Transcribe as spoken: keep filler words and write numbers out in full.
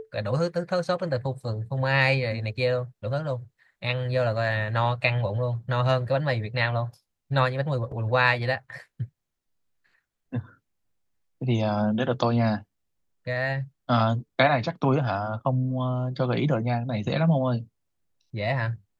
Rồi đủ thứ thứ, thứ sốt đến từ phô phường phô mai rồi này kia luôn, đủ thứ luôn. Ăn vô là, gọi là no căng bụng luôn, no hơn cái bánh mì Việt Nam luôn, no như bánh mì quần qua vậy đó. Thế thì uh, đến lượt tôi nha. Ok. Ờ, cái này chắc tôi hả không ờ, cho gợi ý được nha, cái này dễ lắm ông ơi. Dễ hả?